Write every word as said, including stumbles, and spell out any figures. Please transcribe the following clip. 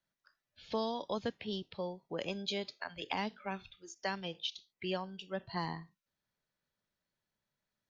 Four other people were injured and the aircraft was damaged beyond repair.